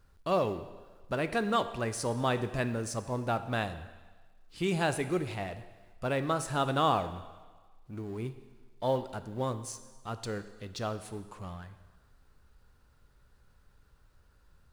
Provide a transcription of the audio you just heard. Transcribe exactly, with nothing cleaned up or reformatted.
Oh, but I cannot place all my dependence upon that man. He has a good head, but I must have an arm. Louis, all at once, uttered a joyful cry.